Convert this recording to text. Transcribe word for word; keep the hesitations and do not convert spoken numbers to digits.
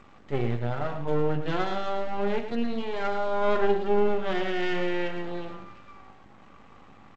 तेरा हो जाऊं इतनी आरज़ू है।